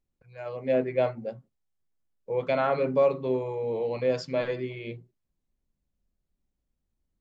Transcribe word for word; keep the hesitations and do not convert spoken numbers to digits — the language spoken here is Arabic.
الأغنية دي جامدة. هو كان عامل برضو أغنية اسمها إيه دي،